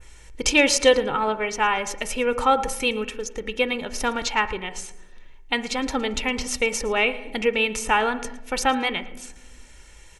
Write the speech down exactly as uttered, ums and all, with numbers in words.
The tears stood in Oliver's eyes as he recalled the scene which was the beginning of so much happiness, and the gentleman turned his face away and remained silent for some minutes.